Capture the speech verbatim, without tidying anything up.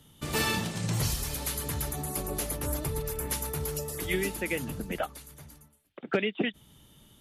유일세계 뉴스입니다. 북한이 칠